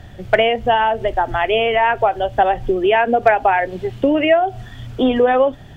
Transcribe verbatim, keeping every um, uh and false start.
empresas, de camarera, cuando estaba estudiando para pagar mis estudios, y luego